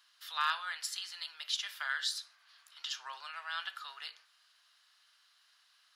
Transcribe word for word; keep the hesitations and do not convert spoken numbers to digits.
flour and seasoning mixture first and just roll it around to coat it.